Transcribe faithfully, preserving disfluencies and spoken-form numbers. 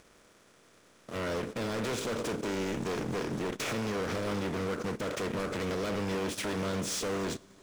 All right, and I just looked at the, the, the your tenure, how long you've been working with Duct Tape Marketing, eleven years, three months, so is